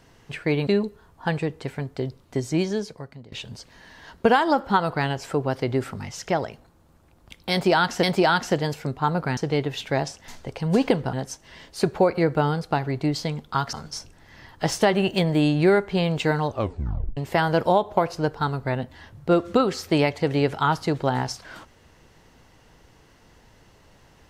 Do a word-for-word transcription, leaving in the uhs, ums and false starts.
treating two hundred different di diseases or conditions. But I love pomegranates for what they do for my skelly. Antioxidants, antioxidants from pomegranate, oxidative stress that can weaken bones, support your bones by reducing oxidants. A study in the European Journal of oh. found that all parts of the pomegranate bo boost the activity of osteoblasts